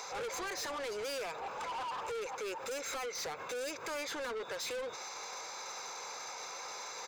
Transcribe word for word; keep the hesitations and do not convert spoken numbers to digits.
refuerza una idea este, que es falsa, que esto es una votación